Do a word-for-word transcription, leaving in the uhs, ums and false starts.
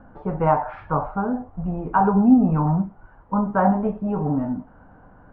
Werkstoffe wie Aluminium und seine Legierungen.